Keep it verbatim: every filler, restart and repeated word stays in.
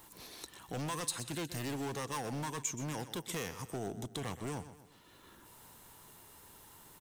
엄마가 자기를 데리고 오다가 엄마가 죽으면 어떻게 하고 묻더라고요.